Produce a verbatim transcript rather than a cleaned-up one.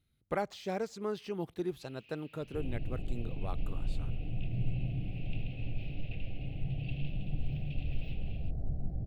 پرٛٮ۪تھ شہرس منٛز چھِ مُختٔلِف صنعتن خٲطرٕ نیٹ ورکنگ واقعہٕ آسان۔